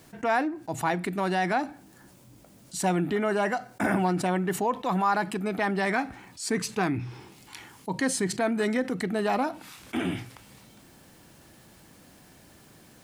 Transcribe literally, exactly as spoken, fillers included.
Twelve और five कितना हो जाएगा सेवनटीन हो जाएगा वन सेवेंटी फोर। तो हमारा कितने टाइम जाएगा six time. Okay six time देंगे तो कितने जा रहा